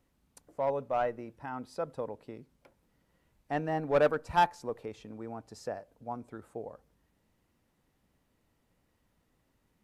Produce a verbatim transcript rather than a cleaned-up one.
followed by the pound subtotal key, and then whatever tax location we want to set, one through four.